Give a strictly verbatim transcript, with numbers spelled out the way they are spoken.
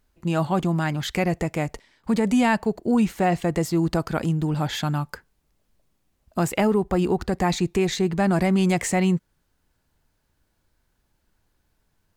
a hagyományos kereteket, hogy a diákok új felfedező utakra indulhassanak. Az európai oktatási térségben a remények szerint